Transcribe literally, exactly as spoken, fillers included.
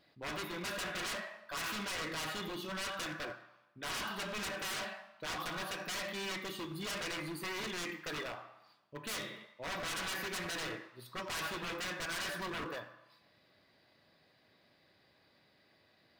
बहुत ही famous temple है काशी में, काशी विश्वनाथ टेम्पल। नाम जब भी लगता है तो आप समझ सकते हैं कि ये तो शिव जी या गणेश जी से ही रिलेट करेगा। ओके, और वाराणसी के अंदर है, जिसको काशी बोलते हैं, बनारस में बोलते हैं।